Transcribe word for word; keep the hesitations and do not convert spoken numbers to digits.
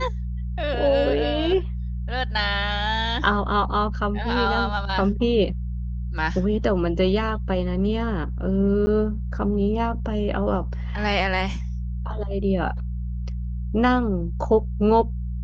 เโอ้ยออเลิศนะเอาเอาเอาคำพี่เอาเอาแล้วเอามามาคำพี่มาโอ้ยแต่มันจะยากไปนะเนี่ยเออคำนี้ยากไปเอาแบบอะไรอะไรอะไรดีอะนั่งคบงบ